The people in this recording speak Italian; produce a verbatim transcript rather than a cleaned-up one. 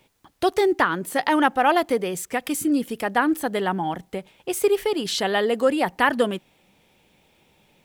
Totentanz è una parola tedesca che significa danza della morte e si riferisce all'allegoria tardo